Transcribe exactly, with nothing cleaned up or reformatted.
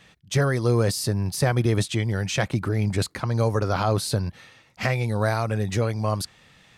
Jerry Lewis and Sammy Davis Junior and Shecky Green just coming over to the house and hanging around and enjoying Mom's